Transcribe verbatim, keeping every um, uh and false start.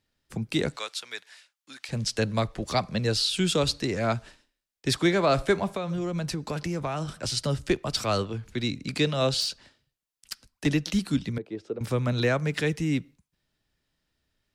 fungerer godt som et udkants Danmark-program, men jeg synes også, det er, det skulle ikke have været femogfyrre minutter, men det kunne godt lige have været, altså sådan noget femogtredive, fordi igen også, det er lidt ligegyldigt med gæster, for man lærer dem ikke rigtig,